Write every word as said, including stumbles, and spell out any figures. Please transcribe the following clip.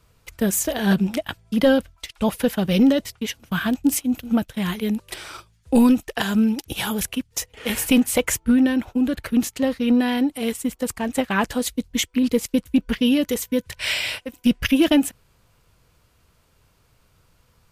dass ähm, wieder Stoffe verwendet, die schon vorhanden sind und Materialien. Und ähm, ja, es gibt, es sind sechs Bühnen, hundert Künstlerinnen, es ist das ganze Rathaus wird bespielt, es wird vibriert, es wird vibrierend